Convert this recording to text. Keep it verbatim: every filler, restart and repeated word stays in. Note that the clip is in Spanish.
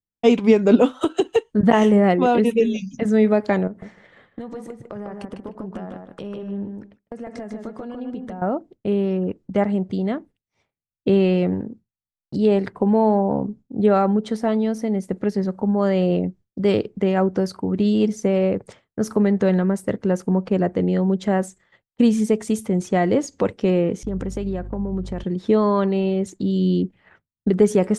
a ir viéndolo. Dale, Voy dale, a abrir es, el link. es muy bacano. No, pues, o sea, ¿qué te puedo contar? Em, pues la clase fue con un invitado eh, de Argentina. em, y él como llevaba muchos años en este proceso como de, de, de autodescubrirse, nos comentó en la masterclass como que él ha tenido muchas crisis existenciales porque siempre seguía como muchas religiones y decía que